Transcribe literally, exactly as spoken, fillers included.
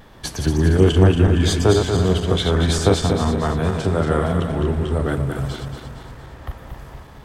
Distribuïdors i majoristes són especialistes en el maneig de grans volums de vendes.